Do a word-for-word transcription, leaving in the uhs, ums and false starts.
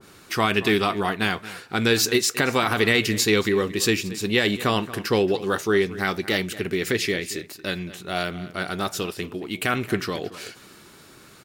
trying to do that right now. And there's it's kind of like having agency over your own decisions. And yeah, you can't control what the referee and how the game's going to be officiated and um, and that sort of thing. But what you can control